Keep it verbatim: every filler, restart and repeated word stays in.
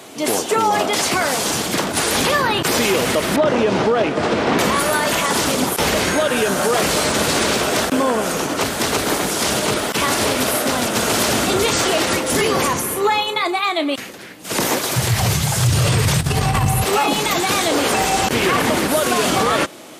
Destroy the turret! Killing! Feel the bloody embrace! Ally has been... The bloody embrace! More. Captain slain. Initiate retreat! You have slain an enemy! You have slain an enemy! Feel the bloody embrace!